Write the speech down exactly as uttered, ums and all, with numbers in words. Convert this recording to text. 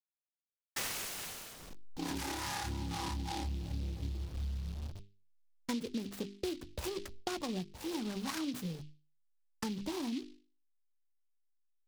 And it makes a big pink bubble appear around you. And then